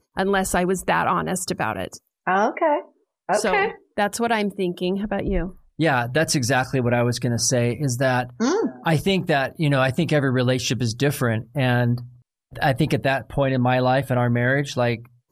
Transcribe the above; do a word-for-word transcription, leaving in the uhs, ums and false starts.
unless I was that honest about it. Okay. Okay. So that's what I'm thinking. How about you? Yeah, that's exactly what I was going to say is that mm. I think that, you know, I think every relationship is different. And I think at that point in my life and our marriage, like